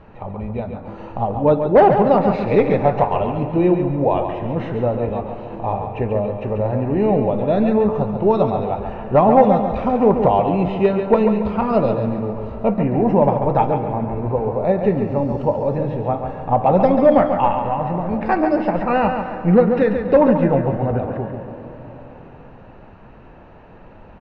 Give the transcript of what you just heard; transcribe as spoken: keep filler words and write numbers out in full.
挑拨离间的啊！我我也不知道是谁给他找了一堆我平时的这个啊这个这个聊天记录，因为我的聊天记录是很多的嘛，对吧？然后呢，他就找了一些关于他的聊天记录。那比如说吧，我打个比方，比如说我说，哎，这女生不错，我挺喜欢啊，把她当哥们儿啊，然后什么，你看她那傻叉样，你说这都是几种不同的表述。